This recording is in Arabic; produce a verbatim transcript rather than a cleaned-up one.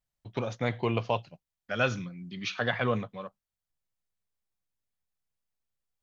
دكتور اسنان كل فتره، ده لازما، دي مش حاجه حلوه انك ما رحت.